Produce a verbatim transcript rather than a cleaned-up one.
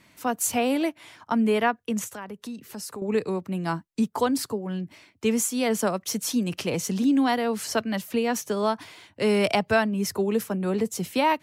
for at tale om netop en strategi for skoleåbninger i grundskolen. Det vil sige altså op til tiende klasse. Lige nu er det jo sådan, at flere steder øh, er børnene i skole fra nul til fjerde